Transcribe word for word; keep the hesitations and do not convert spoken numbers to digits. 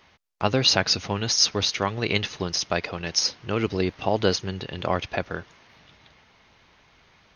Other saxophonists were strongly influenced by Konitz, notably Paul Desmond and Art Pepper.